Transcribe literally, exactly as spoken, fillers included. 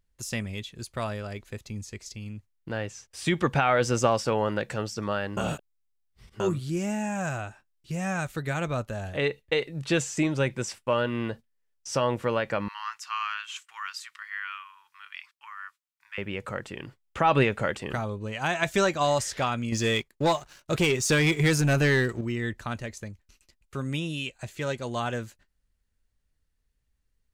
the same age. It was probably like fifteen, sixteen. Nice. Superpowers is also one that comes to mind. Uh, oh, um, yeah. Yeah, I forgot about that. It it just seems like this fun song for like a montage for a superhero movie or maybe a cartoon. Probably a cartoon. Probably. I, I feel like all ska music. Well, okay, so here's another weird context thing. For me, I feel like a lot of